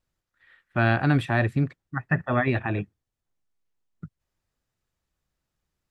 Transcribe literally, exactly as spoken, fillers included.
فانا مش عارف، يمكن محتاج توعية حاليا.